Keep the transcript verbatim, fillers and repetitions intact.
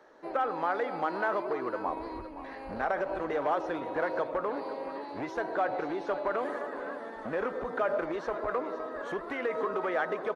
மழை மண்ணாக போய்விடுமாம். நரகத்தினுடைய வாசல் திறக்கப்படும், விஷக்காற்று வீசப்படும், நெருப்பு காற்று வீசப்படும், சுத்தியிலை கொண்டு போய் அடிக்க